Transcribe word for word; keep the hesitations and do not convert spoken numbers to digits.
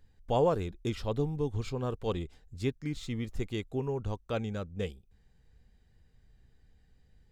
পাওয়ারের এই সদম্ভ ঘোষণার পরে জেটলির শিবির থেকে কোনও ঢক্কানিনাদ নেই